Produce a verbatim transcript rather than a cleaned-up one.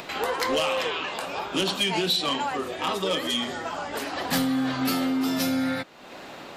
Wow. Let's do this song first. I love you.